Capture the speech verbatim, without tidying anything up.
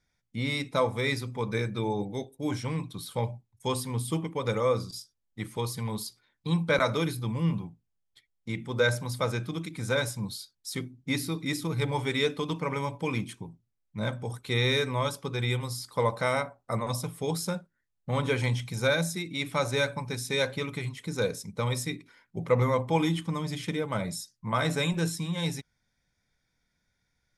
E talvez o poder do Goku juntos fo- fôssemos superpoderosos e fôssemos imperadores do mundo e pudéssemos fazer tudo o que quiséssemos, se- isso, isso removeria todo o problema político, né? Porque nós poderíamos colocar a nossa força onde a gente quisesse e fazer acontecer aquilo que a gente quisesse. Então, esse, o problema político não existiria mais. Mas ainda assim,